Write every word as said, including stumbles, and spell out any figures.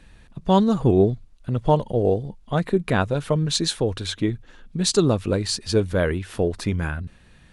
Upon the whole, and upon all, I could gather from Missus Fortescue, Mister Lovelace is a very faulty man.